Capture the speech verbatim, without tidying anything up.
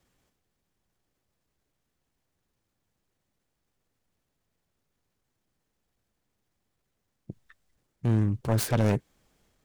Mm, puede ser de